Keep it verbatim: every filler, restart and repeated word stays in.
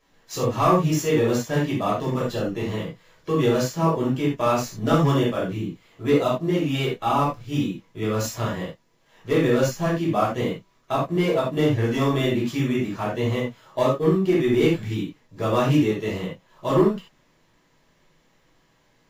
स्वभाव ही से व्यवस्था की बातों पर चलते हैं, तो व्यवस्था उनके पास न होने पर भी वे अपने लिए आप ही व्यवस्था हैं। वे व्यवस्था की बातें अपने अपने हृदयों में लिखी हुई दिखाते हैं और उनके विवेक भी गवाही देते हैं और उन